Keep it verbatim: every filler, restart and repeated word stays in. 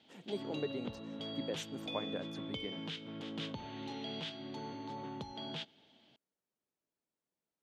nicht unbedingt die besten Freunde zu Beginn.